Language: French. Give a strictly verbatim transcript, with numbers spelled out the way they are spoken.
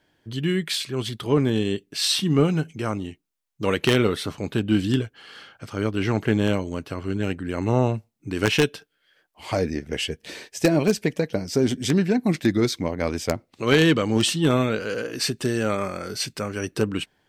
Guy Lux, Léon Zitrone et Simone Garnier, dans laquelle s'affrontaient deux villes à travers des jeux en plein air où intervenaient régulièrement des vachettes. Ah, des vachettes. C'était un vrai spectacle, hein. Ça, j'aimais bien quand j'étais gosse, moi, regarder ça. Oui, bah moi aussi, hein. C'était un, c'était un véritable